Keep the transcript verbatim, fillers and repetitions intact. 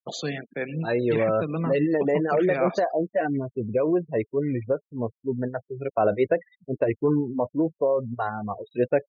شخصيا فاهمني. ايوه لان لان اقول لك انت انت لما تتجوز هيكون مش بس مطلوب منك تصرف على بيتك، انت هيكون مطلوب تقعد مع مع اسرتك